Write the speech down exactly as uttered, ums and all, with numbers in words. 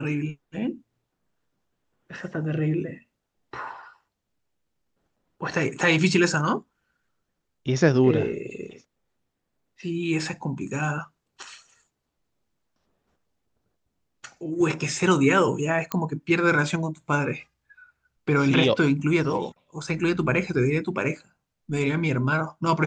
terrible, ¿eh? Esa está terrible. Pues está, está difícil esa, ¿no? Y esa es dura. Eh, sí, esa es complicada. Uh, es que ser odiado, ya es como que pierde relación con tus padres. Pero el Sí, o- resto incluye todo. O sea, incluye tu pareja, te diría tu pareja. Me diría mi hermano. No,